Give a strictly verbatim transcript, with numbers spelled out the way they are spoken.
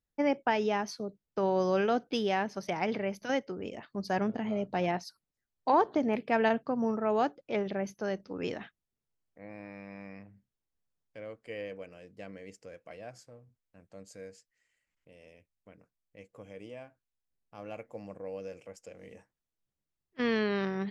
de payaso todos los días, o sea, el resto de tu vida, usar un traje de payaso, o tener que hablar como un robot el resto de tu vida. Mm, creo que, bueno, ya me he visto de payaso, entonces, eh, bueno, escogería hablar como robot el resto de mi vida. Mm,